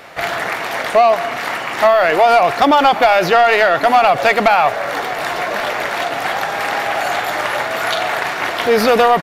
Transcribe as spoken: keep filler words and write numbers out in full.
twelve. All right, well, come on up, guys. You're already here. Come on up. Take a bow. These are the